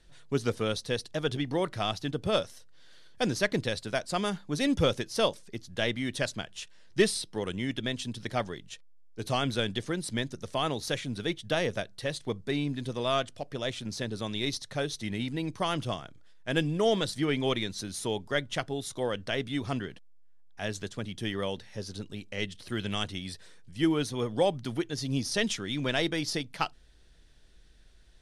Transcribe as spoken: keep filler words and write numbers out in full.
was the first test ever to be broadcast into Perth. And the second test of that summer was in Perth itself, its debut test match. This brought a new dimension to the coverage. The time zone difference meant that the final sessions of each day of that test were beamed into the large population centres on the east coast in evening prime time, and enormous viewing audiences saw Greg Chappell score a debut hundred. As the twenty-two-year-old hesitantly edged through the nineties, viewers were robbed of witnessing his century when A B C cut